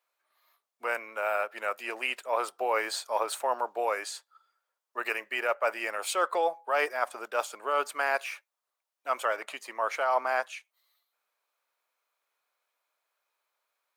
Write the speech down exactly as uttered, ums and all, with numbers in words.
when uh, you know, the elite, all his boys, all his former boys, were getting beat up by the Inner Circle, right after the Dustin Rhodes match. I'm sorry, the Q T Marshall match.